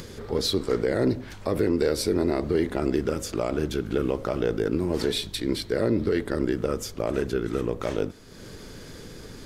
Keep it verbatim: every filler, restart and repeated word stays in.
o sută de ani. Avem de asemenea doi candidați la alegerile locale de nouăzeci și cinci de ani, doi candidați la alegerile locale